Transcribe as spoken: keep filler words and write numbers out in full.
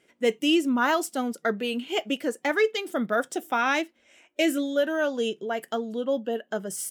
that these milestones are being hit, because everything from birth to five is literally like a little bit of a